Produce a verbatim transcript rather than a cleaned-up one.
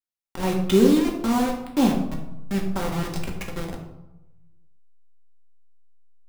I do or can if I want to get rid of.